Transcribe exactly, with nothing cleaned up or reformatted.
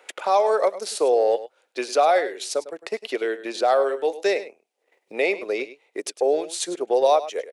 power of the soul desires some particular desirable thing, namely its own suitable object.